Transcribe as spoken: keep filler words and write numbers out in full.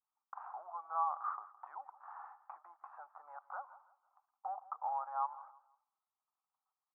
tvåhundrasjuttio kubikcentimeter och arean